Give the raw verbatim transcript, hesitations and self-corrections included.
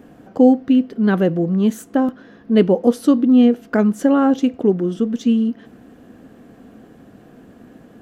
koupit na webu města nebo osobně v kanceláři klubu Zubří